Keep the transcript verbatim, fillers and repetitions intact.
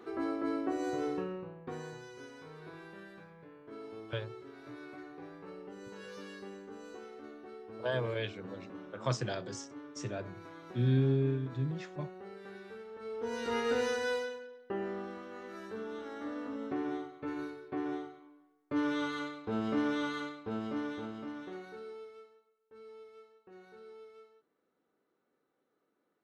Ouais, ouais, ouais, ouais, je vois. Je, je crois que c'est la, bah, c'est c'est la deux demi, je crois.